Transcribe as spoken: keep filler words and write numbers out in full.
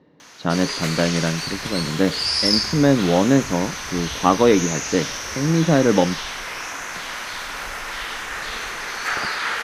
자넷 반다인이라는 캐릭터가 있는데 앤트맨 원에서 그 과거 얘기할 때 핵미사일을 멈